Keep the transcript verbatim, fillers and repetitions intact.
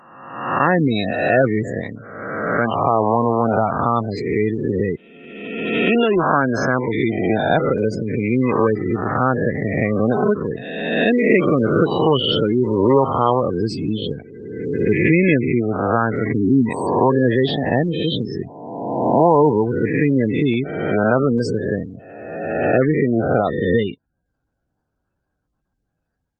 I mean everything. Uh, one oh one dot com has created it. You know you'll find the sample easy and effortless and convenient way to use the content and hang on it quickly. Let me take you on a quick course to show you the real power of this feature. The Premium Fee was designed for convenience, organization, and efficiency. Moreover, with the Premium Fee, you'll never miss a thing. Everything we put out to date.